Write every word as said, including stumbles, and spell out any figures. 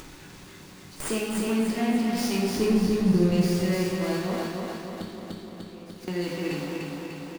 Se encuentra en el centro sureste del Ecuador.